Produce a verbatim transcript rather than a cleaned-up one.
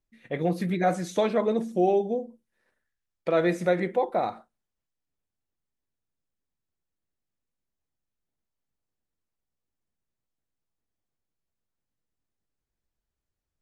É como se ficasse só jogando fogo pra ver se vai pipocar.